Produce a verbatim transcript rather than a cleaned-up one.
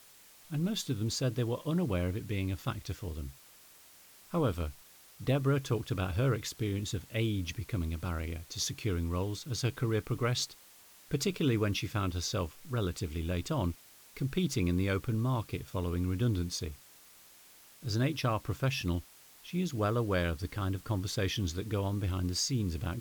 and most of them said they were unaware of it being a factor for them. However, Deborah talked about her experience of age becoming a barrier to securing roles as her career progressed, particularly when she found herself relatively late on competing in the open market following redundancy. As an H R professional, she is well aware of the kind of conversations that go on behind the scenes about